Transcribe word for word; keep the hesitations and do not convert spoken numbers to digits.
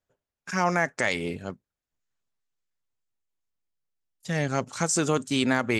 ข้าวหน้าไก่ครับใช่ครับคัตสึโทจินาเบะ